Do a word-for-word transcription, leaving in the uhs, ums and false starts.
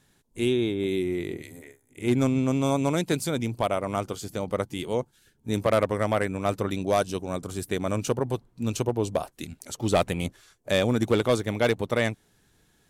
e, e non, non, non ho intenzione di imparare un altro sistema operativo, di imparare a programmare in un altro linguaggio con un altro sistema, non c'ho proprio, non c'ho proprio sbatti, scusatemi, è una di quelle cose che magari potrei